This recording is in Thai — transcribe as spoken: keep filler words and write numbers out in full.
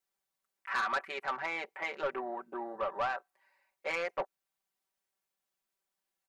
ถามมาทีทำให้ให้เราดูดูแบบว่าเอ๊ะตก